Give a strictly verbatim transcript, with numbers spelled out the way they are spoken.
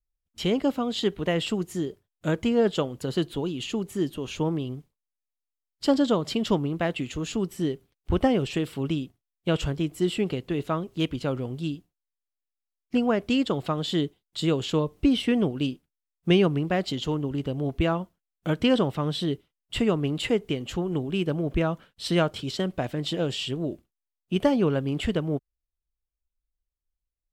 前一个方式不带数字，而第二种则是佐以数字做说明。像这种清楚明白举出数字，不但有说服力，要传递资讯给对方也比较容易。另外，第一种方式只有说必须努力，没有明白指出努力的目标，而第二种方式却有明确点出努力的目标是要提升 百分之二十五。 一旦有了明确的目标，